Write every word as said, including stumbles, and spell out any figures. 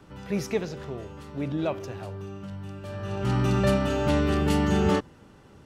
Please give us a call. We'd love to help.